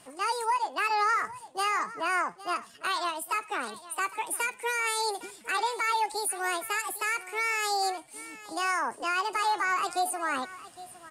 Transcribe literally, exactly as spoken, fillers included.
No, you wouldn't. Not at all. No, no, no. All right, all right. Stop crying. Stop, stop crying. I didn't buy you a case of wine. Stop, stop crying. No, no, I didn't buy you a case of wine.